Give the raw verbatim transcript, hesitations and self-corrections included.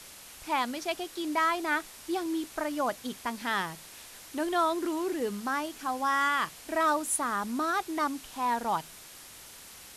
แถมไม่ใช่แค่กินได้นะยังมีประโยชน์อีกต่างหากน้องๆรู้หรือไม่คะว่าเราสามารถนำแครอท